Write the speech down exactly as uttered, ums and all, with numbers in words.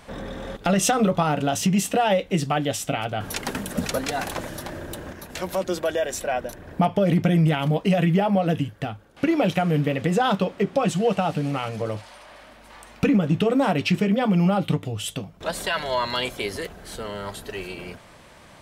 Alessandro parla, si distrae e sbaglia strada. Ho sbagliato. Ho fatto sbagliare strada. Ma poi riprendiamo e arriviamo alla ditta. Prima il camion viene pesato e poi svuotato in un angolo. Prima di tornare ci fermiamo in un altro posto. Passiamo a Manitese, sono i nostri